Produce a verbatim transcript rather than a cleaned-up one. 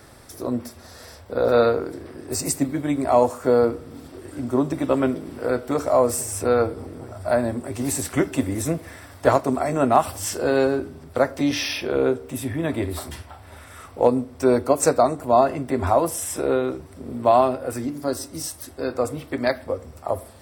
Und äh, es ist im Übrigen auch äh, im Grunde genommen äh, durchaus äh, ein, ein gewisses Glück gewesen. Der hat um ein Uhr nachts äh, praktisch äh, diese Hühner gerissen. Und äh, Gott sei Dank war in dem Haus, äh, war, also jedenfalls ist äh, das nicht bemerkt worden. Auf